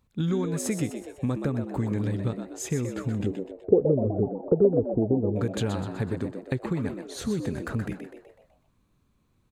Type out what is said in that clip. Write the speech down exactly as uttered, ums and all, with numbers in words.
ꯂꯣꯟ ꯑꯁꯤꯒꯤ ꯃꯇꯝ ꯀꯨꯏꯅ ꯂꯩꯕ ꯁꯦꯜ-ꯊꯨꯝꯒꯤ ꯄꯣꯠꯂꯨꯝ ꯑꯗꯨ ꯑꯗꯣꯝꯅ ꯄꯨꯕ ꯉꯝꯒꯗ꯭ꯔꯥ ꯍꯥꯏꯕꯗꯨ ꯑꯩꯈꯣꯏꯅ ꯁꯣꯏꯗꯅ ꯈꯪꯗꯦ꯫